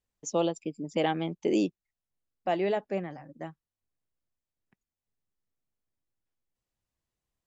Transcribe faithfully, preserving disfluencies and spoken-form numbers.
solas que sinceramente di, valió la pena, la verdad.